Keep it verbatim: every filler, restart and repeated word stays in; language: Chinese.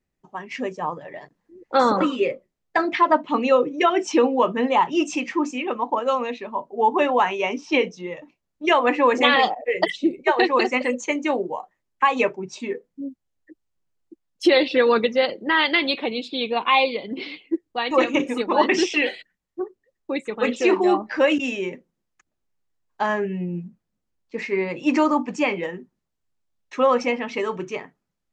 欢社交的人，嗯，所以当他的朋友邀请我们俩一起出席什么活动的时候，我会婉言谢绝，要么是我先生一个人去，要么是我先生迁就我，他也不去。确实，我觉得那那你肯定是一个 I 人，完全不喜欢，是不喜欢社交。我几乎可以，嗯，就是一周都不见人，除了我先生谁都不见。